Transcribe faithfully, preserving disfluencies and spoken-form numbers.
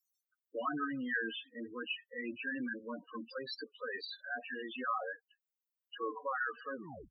wandering years in which a journeyman went from place to place after his yacht to acquire further